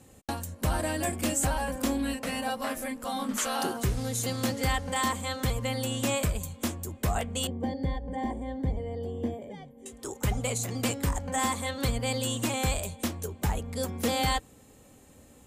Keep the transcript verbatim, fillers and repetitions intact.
बारह लड़के साथ घूमे, तेरा बॉयफ्रेंड कौन सा? तू जिम जाता है मेरे लिए, तू बॉडी बनाता है मेरे लिए, तू अंडे शंडे खाता है मेरे लिए, तू बाइक पे